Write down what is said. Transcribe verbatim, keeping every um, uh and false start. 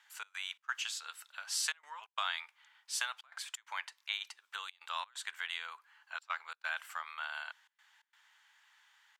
for the purchase of uh, Cineworld, buying Cineplex for two point eight billion dollars. Good video uh, talking about that from uh,